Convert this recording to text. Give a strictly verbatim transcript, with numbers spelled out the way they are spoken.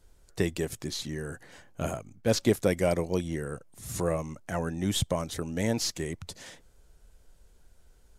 Day gift this year. Uh, best gift I got all year from our new sponsor, Manscaped.